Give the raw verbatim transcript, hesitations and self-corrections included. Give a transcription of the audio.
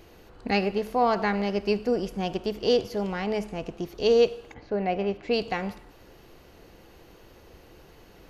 Negative four times negative two is negative eight, so minus negative eight. So negative three times